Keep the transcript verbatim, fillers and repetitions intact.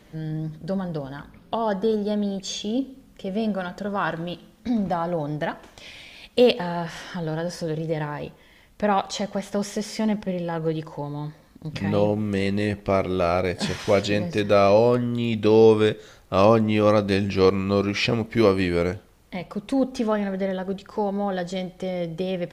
Mm, domandona, ho degli amici che vengono a trovarmi da Londra e eh, allora adesso lo riderai, però c'è questa ossessione per il lago di Como, ok? Non me ne parlare, c'è qua gente da ogni dove, a ogni ora del giorno, non riusciamo più a vivere. Ecco, tutti vogliono vedere il lago di Como, la gente deve